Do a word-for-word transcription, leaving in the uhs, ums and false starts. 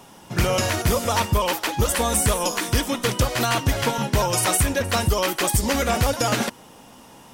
Blood, no back up, no sponsor. Even to chop now, big pump boss. I seen the thank God, cause tomorrow another.